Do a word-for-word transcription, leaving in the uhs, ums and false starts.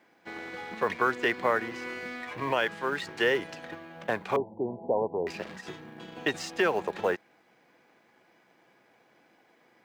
From birthday parties, my first date, and post-game celebrations, it's still the place.